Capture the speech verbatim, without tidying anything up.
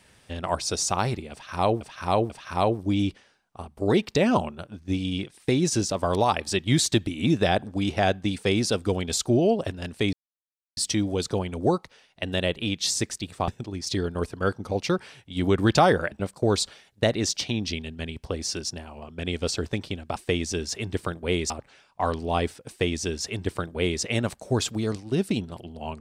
in our society of how, of how, of how we uh, break down the phases of our lives. It used to be that we had the phase of going to school, and then phase two was going to work, and then at age sixty-five, at least here in North American culture, you would retire. And of course, that is changing in many places now. Uh, many of us are thinking about phases in different ways, about our life phases in different ways. And of course, we are living longer.